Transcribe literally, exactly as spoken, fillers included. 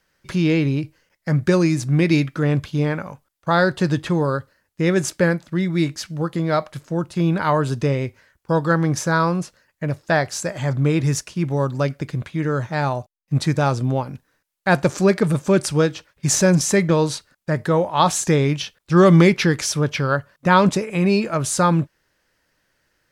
P eighty and Billy's midied grand piano. Prior to the tour, David spent three weeks working up to fourteen hours a day, programming sounds and effects that have made his keyboard like the computer HAL in two thousand one. At the flick of a foot switch, he sends signals that go off stage through a matrix switcher down to any of some